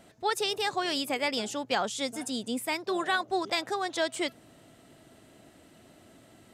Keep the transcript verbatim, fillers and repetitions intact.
不过前一天侯友宜才在脸书表示自己已经三度让步，但柯文哲却